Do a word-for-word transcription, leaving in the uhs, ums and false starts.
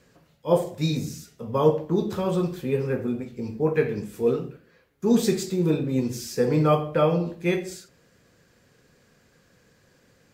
Of these, about two thousand three hundred will be imported in full, two hundred sixty will be in semi-knockdown kits,